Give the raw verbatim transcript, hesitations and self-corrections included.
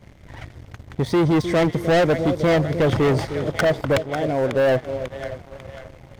You see he's trying to fly, but he can't because he's attached to that line over there.